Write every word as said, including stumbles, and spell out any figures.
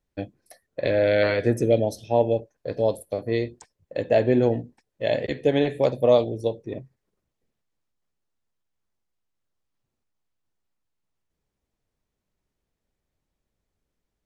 آه، تنزل بقى مع صحابك، آه، تقعد في كافيه، آه، تقابلهم. يعني إيه بتعمل ايه في وقت فراغك بالظبط يعني؟